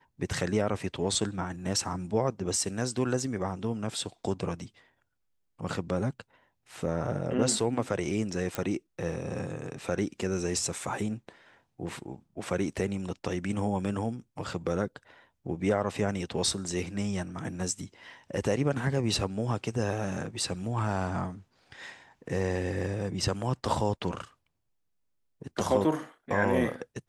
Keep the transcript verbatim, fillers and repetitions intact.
بتخليه يعرف يتواصل مع الناس عن بعد، بس الناس دول لازم يبقى عندهم نفس القدرة دي، واخد بالك؟ فبس امم. هما فريقين، زي فريق آه فريق كده زي السفاحين، وف- وفريق تاني من الطيبين هو منهم، واخد بالك؟ وبيعرف يعني يتواصل ذهنيا مع الناس دي. آه، تقريبا حاجة بيسموها كده، بيسموها آه بيسموها التخاطر. التخاطر. تخاطر يعني اه ايه؟